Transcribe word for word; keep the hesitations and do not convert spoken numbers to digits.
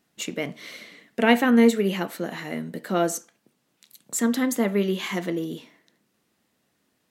bin. But I found those really helpful at home because sometimes they're really heavily